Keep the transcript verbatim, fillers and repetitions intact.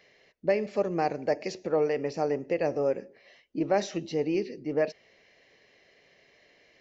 Va informar d'aquests problemes a l'emperador i va suggerir diverses solucions.